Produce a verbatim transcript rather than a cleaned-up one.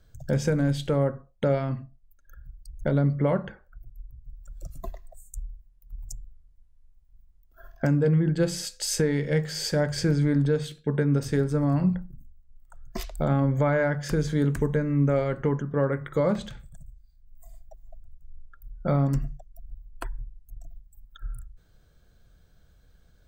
sns dot uh, lmplot, and then we'll just say x-axis we'll just put in the sales amount, uh, y-axis we'll put in the total product cost, um,